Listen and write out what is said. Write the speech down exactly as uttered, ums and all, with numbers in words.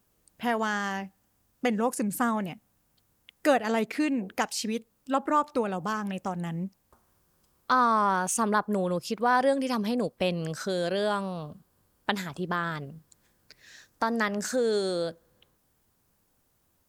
แพรวาเป็นโรคซึมเศร้าเนี่ยเกิดอะไรขึ้นกับชีวิตรอบๆตัวเราบ้างในตอนนั้นอ่าสำหรับหนูหนูคิดว่าเรื่องที่ทำให้หนูเป็นคือเรื่องปัญหาที่บ้านตอนนั้นคือ